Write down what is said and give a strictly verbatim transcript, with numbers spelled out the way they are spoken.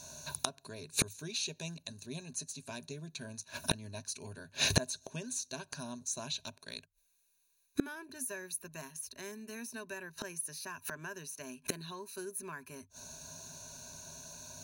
Upgrade for free shipping and three hundred sixty-five day returns on your next order. That's quince.com slash upgrade. Mom deserves the best, and there's no better place to shop for Mother's Day than Whole Foods Market.